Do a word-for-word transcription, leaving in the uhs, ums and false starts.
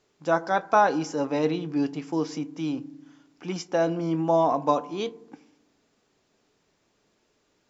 Jakarta is a very beautiful city. Please tell me more about it.